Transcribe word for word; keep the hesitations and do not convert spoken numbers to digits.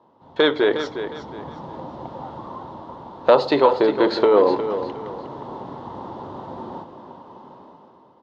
Filmfix. Lass dich auf Filmfix hören.